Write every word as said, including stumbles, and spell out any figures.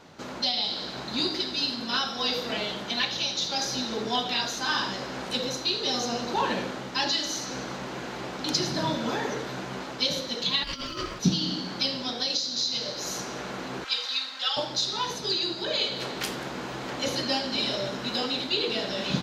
that you can be my boyfriend and I can't trust you to walk outside if it's females on the corner. I just, it just don't work. It's the capital T in relationships. If you don't trust who you with, it's a done deal. You don't need to be together.